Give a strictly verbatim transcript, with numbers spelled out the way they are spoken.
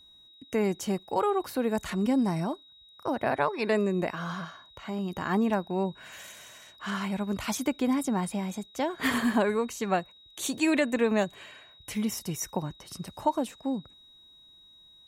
때 제 꼬르륵 소리가 담겼나요? 꼬르륵 이랬는데 아 다행이다. 아니라고. 아 여러분 다시 듣긴 하지 마세요. 아셨죠? 혹시 막 귀 기울여 들으면 들릴 수도 있을 것 같아. 진짜 커가지고.